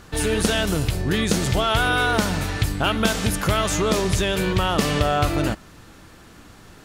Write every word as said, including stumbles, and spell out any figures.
And the reasons why I'm at these crossroads in my life. And I